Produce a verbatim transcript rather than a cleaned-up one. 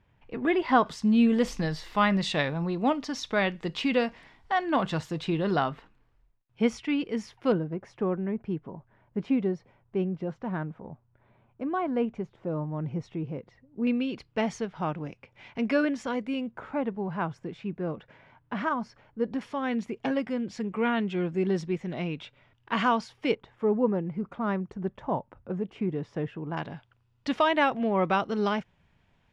It really helps new listeners find the show, and we want to spread the Tudor, and not just the Tudor, love. History is full of extraordinary people, the Tudors being just a handful. In my latest film on History Hit, we meet Bess of Hardwick and go inside the incredible house that she built, a house that defines the elegance and grandeur of the Elizabethan age, a house fit for a woman who climbed to the top of the Tudor social ladder. To find out more about the life